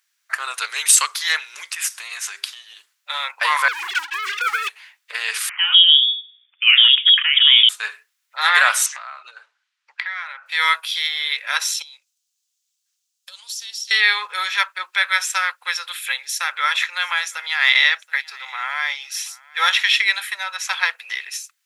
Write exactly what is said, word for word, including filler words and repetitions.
bacana também, só que é muito extensa, que ah, aí vai é, é ah, engraçada. Cara, pior que assim, eu não sei se eu, eu já eu pego essa coisa do Friends, sabe? Eu acho que não é mais da minha época e tudo mais. Eu acho que eu cheguei no final dessa hype deles.